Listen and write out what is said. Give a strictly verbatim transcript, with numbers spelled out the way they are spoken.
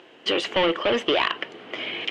users fully close the app.